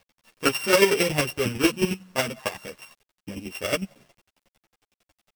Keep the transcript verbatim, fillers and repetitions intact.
For so it has been written by the prophets, when he said,